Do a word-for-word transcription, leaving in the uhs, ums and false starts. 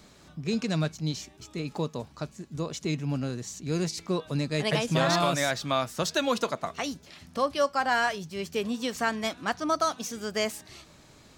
元気な街にしていこうと活動しているものです。よろしくお願いいたします。よろしくお願いします。そしてもう一方、はい、東京から移住してにじゅうさんねん、松本美鈴です。